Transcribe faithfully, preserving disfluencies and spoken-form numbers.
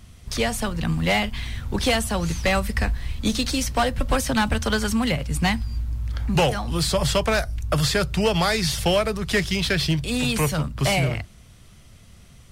o que é a saúde da mulher, o que é a saúde pélvica e o que, que isso pode proporcionar para todas as mulheres, né? Bom, então, só, só para você atua mais fora do que aqui em Xaxim. Isso, pro, pro, é.